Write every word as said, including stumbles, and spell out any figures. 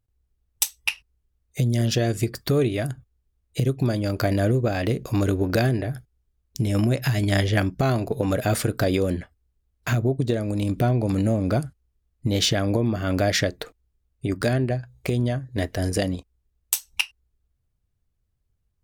Enyanja ya Victoria erikumanywa nka Nalubaale omuri Buganda n'emwe aha nyanja mpango omuri Afrika yoona. Ahabw'okugira ngu nimpango munonga neshangwa omu mahanga ashatu: Uganda, Kenya na Tanzania.